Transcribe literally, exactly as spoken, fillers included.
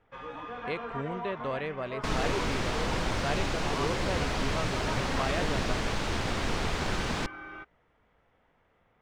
ਇਹ ਖੂਨ ਦੇ ਦੌਰੇ ਵਾਲੇ ਸਾਰੇ ਜੀਵਾਂ, ਸਾਰੇ ਕਠੋਰਧਾਰੀ ਜੀਵਾਂ ਵਿੱਚ ਪਾਇਆ ਜਾਂਦਾ ਹੈ।